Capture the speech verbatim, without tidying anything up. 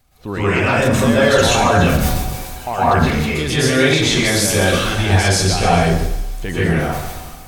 Three. Three. And from there it's Hardin. Hardin. Is there any chance that he has this guy figured out?